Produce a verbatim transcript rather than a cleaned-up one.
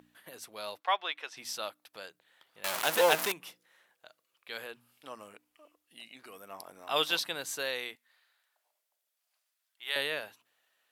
as well. Probably because he sucked, but you know, I, th- well, I think. Uh, go ahead. No, no, you, you go. Then I'll. And I'll I was just gonna say. Yeah, yeah.